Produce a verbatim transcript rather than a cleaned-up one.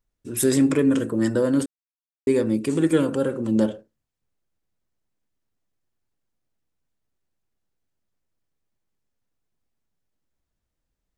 Usted siempre me recomienda buenas. Dígame, ¿qué película me puede recomendar?